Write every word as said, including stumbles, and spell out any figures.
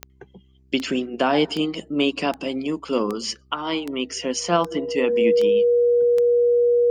Between dieting, makeup and new clothes, Ai makes herself into a beauty.